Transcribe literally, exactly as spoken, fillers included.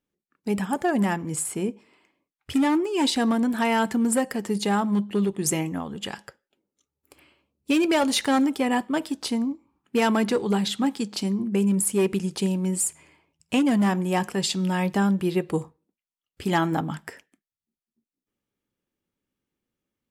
Ve daha da önemlisi, planlı yaşamanın hayatımıza katacağı mutluluk üzerine olacak. Yeni bir alışkanlık yaratmak için, bir amaca ulaşmak için benimseyebileceğimiz en önemli yaklaşımlardan biri bu. Planlamak.